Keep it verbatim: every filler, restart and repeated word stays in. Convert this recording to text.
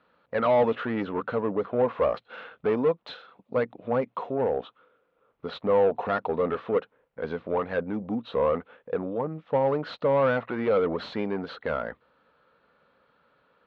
and all the trees were covered with hoarfrost. They looked like white corals. The snow crackled underfoot as if one had new boots on, and one falling star after the other was seen in the sky.